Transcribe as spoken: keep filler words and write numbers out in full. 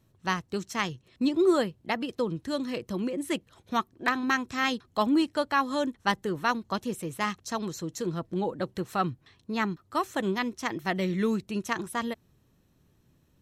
và tiêu chảy. Những người đã bị tổn thương hệ thống miễn dịch hoặc đang mang thai có nguy cơ cao hơn và tử vong có thể xảy ra trong một số trường hợp ngộ độc thực phẩm, nhằm góp phần ngăn chặn và đẩy lùi tình trạng gian lận